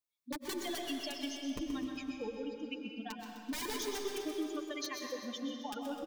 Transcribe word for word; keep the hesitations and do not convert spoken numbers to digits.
দক্ষিণ জেলা ইনচার্জের সঞ্জীব মান্না সহ বরিষ্ঠ ব্যক্তিত্বরা ময়মনসিংহ থেকে নতুন সরকারের স্বাগত ভাষণের পর